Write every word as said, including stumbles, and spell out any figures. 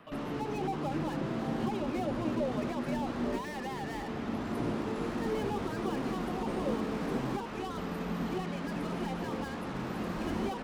那你有没有管管他有没有问过我要不要？来来来来，那你有没有管管他问过我要不要要你那时候来上班？可是要